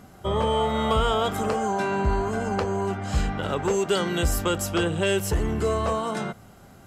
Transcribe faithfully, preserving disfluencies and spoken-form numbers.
مغرور نبودم نسبت بهت انگار